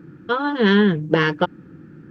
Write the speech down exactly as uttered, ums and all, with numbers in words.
Có ha, bà con